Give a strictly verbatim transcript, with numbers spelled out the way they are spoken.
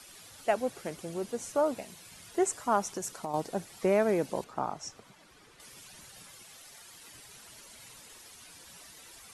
that we're printing with the slogan. This cost is called a variable cost.